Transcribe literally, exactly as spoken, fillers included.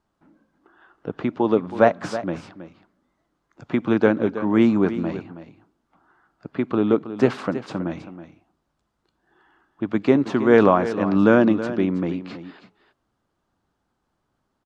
the people that vex me, the people who don't agree with me, the people who look different to me. We begin to realize in learning to be meek